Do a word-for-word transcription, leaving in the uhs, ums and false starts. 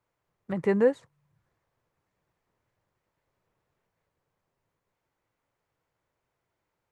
¿Me entiendes?